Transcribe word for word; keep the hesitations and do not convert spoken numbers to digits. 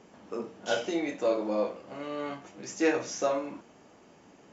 I think we talk about um we still have some